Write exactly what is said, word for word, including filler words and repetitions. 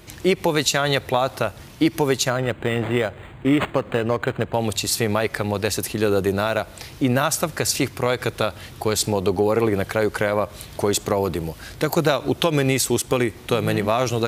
i povećanja plata, i povećanja penzija, i isplate jednokratne pomoći svim majkama od deset hiljada dinara i nastavka svih projekata koje smo dogovorili na kraju krajeva koji sprovodimo. Tako da u tome nisu uspeli, to je meni važno.